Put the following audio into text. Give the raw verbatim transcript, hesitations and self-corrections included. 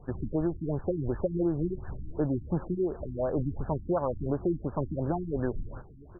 Je suis posé sur une chaise de fermer les yeux et de souffler euh, et de se sentir, pour essayer de se sentir bien et de